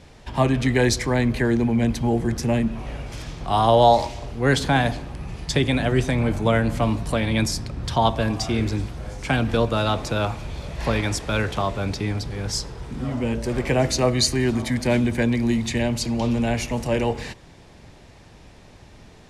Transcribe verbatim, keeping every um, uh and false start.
How did you guys try and carry the momentum over tonight? Uh, well, we're just kind of taking everything we've learned from playing against top-end teams and trying to build that up to play against better top-end teams, I guess. You bet. The Canucks obviously are the two-time defending league champs and won the national title.